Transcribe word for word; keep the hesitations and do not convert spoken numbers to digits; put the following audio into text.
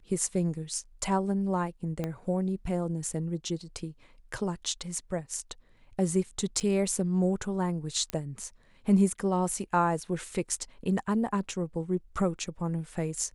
His fingers, talon-like in their horny paleness and rigidity, clutched his breast, as if to tear some mortal anguish thence, and his glassy eyes were fixed in unutterable reproach upon her face.